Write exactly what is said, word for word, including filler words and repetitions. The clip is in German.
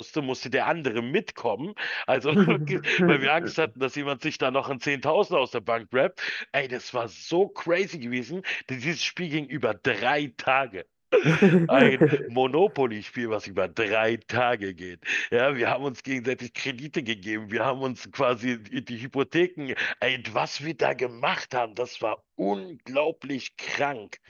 musste, musste der andere mitkommen. Also, weil wir Angst hatten, dass jemand sich da noch ein Zehntausender aus der Bank rappt. Ey, das war so crazy gewesen. Dieses Spiel ging über drei Tage. Ein Monopoly-Spiel, was über drei Tage geht. Ja, wir haben uns gegenseitig Kredite gegeben. Wir haben uns quasi die, die Hypotheken. Ey, was wir da gemacht haben, das war unglaublich krank.